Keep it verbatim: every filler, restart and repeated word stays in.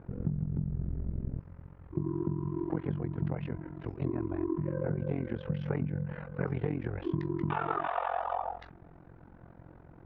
Quickest way to treasure through Indian land. Very dangerous for stranger. Very dangerous.